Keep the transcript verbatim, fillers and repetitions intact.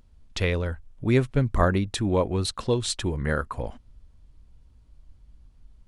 Taylor, we have been party to what was close to a miracle.